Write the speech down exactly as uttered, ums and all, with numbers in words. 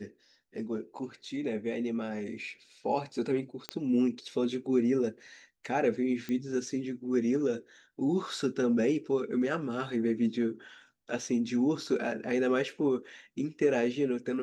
É, go- curtir, né? Ver animais fortes, eu também curto muito. Tu falou de gorila. Cara, eu vi uns vídeos assim de gorila, urso também, pô, eu me amarro em ver vídeo assim de urso, a- ainda mais, pô, interagindo, tendo